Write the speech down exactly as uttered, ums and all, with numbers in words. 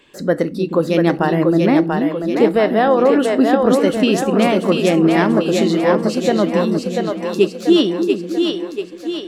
Στην πατρική οικογένεια παρέμενε και βέβαια ο ρόλος που είχε προσθεθεί στη νέα οικογένεια με το σύζυγό της ήταν ότι και εκεί